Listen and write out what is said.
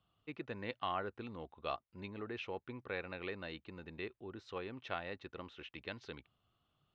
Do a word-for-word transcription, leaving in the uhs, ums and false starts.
ലേക്ക് തന്നെ ആഴത്തിൽ നോക്കുക. നിങ്ങളുടെ ഷോപ്പിംഗ് പ്രേരണകളെ നയിക്കുന്നതിന്റെ ഒരു സ്വയം ഛായാചിത്രം സൃഷ്ടിക്കാൻ ശ്രമിക്കുക.